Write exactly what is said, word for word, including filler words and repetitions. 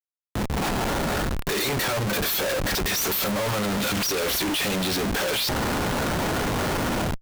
The income effect is the phenomenon observed through changes in purchasing.